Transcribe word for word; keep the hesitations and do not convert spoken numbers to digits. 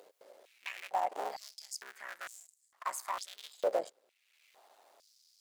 بنابراین هر کس می‌تواند از فرزندش جدا شود.